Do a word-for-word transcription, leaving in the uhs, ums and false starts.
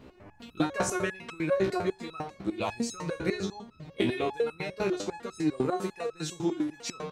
La casa debe incluir el cambio climático y la gestión del riesgo en el ordenamiento de las cuencas hidrográficas de su jurisdicción.